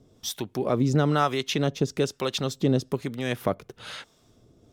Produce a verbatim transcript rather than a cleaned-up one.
vstupu a významná většina české společnosti nezpochybňuje fakt,